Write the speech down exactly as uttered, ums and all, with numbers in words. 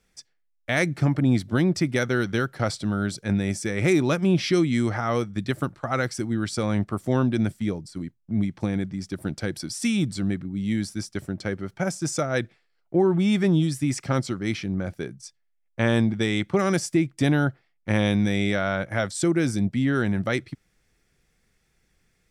Ag companies bring together their customers and they say, hey, let me show you how the different products that we were selling performed in the field. So we, we planted these different types of seeds, or maybe we use this different type of pesticide, or we even use these conservation methods. And they put on a steak dinner and they uh, have sodas and beer and invite people